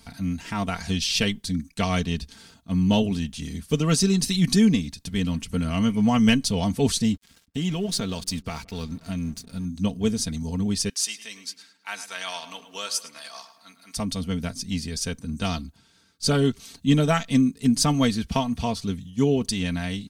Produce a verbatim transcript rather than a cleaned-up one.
and how that has shaped and guided and moulded you for the resilience that you do need to be an entrepreneur. I remember my mentor, unfortunately, he also lost his battle and, and, and not with us anymore, and always said, see things as they are, not worse than they are. And, and sometimes maybe that's easier said than done. So, you know, that in, in some ways is part and parcel of your D N A.